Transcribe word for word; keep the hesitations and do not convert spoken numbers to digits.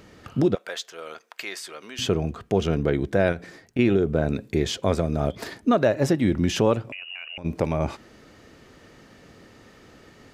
Budapestről készül a műsorunk, Pozsonyba jut el, élőben és azonnal. Na de ez egy űrműsor, mondtam a